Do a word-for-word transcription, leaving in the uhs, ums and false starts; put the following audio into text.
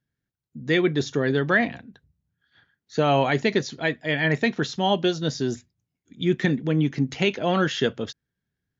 they would destroy their brand. So I think it's, I, and I think for small businesses, you can, when you can take ownership of